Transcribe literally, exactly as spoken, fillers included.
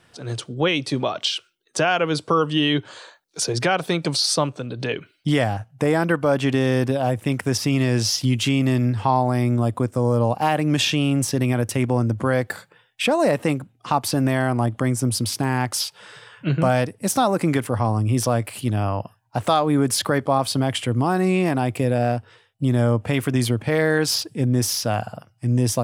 and it's way too much. It's out of his purview. So he's got to think of something to do. Yeah, they under budgeted. I think the scene is Eugene and Holling, like with the little adding machine sitting at a table in the brick. Shelley, I think, hops in there and like brings them some snacks, mm-hmm. but it's not looking good for Holling. He's like, you know, I thought we would scrape off some extra money and I could, uh, you know, pay for these repairs in this, uh, in this like